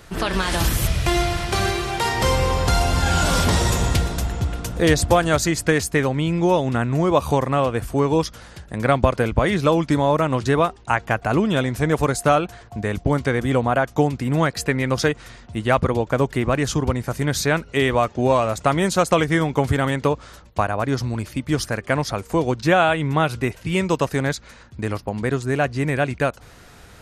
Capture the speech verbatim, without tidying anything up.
Informados. España asiste este domingo a una nueva jornada de fuegos en gran parte del país. La última hora nos lleva a Cataluña. El incendio forestal del puente de Vilomara continúa extendiéndose y ya ha provocado que varias urbanizaciones sean evacuadas. También se ha establecido un confinamiento para varios municipios cercanos al fuego. Ya hay más de cien dotaciones de los bomberos de la Generalitat.